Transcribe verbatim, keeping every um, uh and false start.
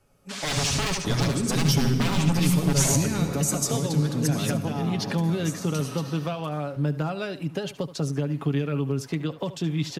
Ja, Niczką, która zdobywała medale i też podczas gali Kuriera Lubelskiego oczywiście